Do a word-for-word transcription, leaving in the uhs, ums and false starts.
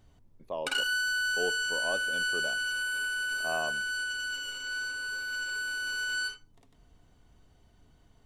volatile, both for us and for them. Um,